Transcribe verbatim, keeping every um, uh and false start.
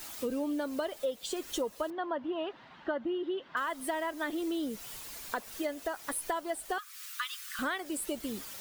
Room number एकशे चोपन्न मध्ये कधीही आत जाणार नाही मी. अत्यंत अस्ताव्यस्त आणि घाण दिसते ती.